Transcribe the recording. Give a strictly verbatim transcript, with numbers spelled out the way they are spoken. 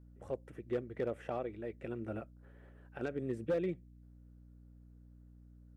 خط في الجنب كده في شعري، لا الكلام ده لا. انا بالنسبه لي